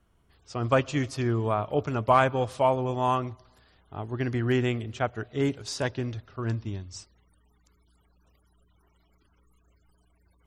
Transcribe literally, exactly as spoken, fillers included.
So I invite you to uh, open a Bible, follow along. Uh, we're going to be reading in chapter eight of Second Corinthians.